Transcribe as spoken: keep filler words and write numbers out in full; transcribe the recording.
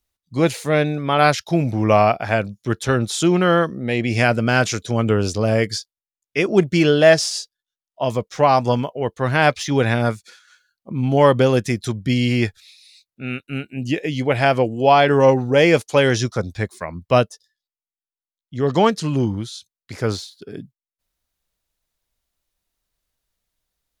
good friend Marash Kumbula had returned sooner, maybe he had the match or two under his legs, it would be less of a problem, or perhaps you would have more ability to be, you would have a wider array of players you couldn't pick from. But you're going to lose because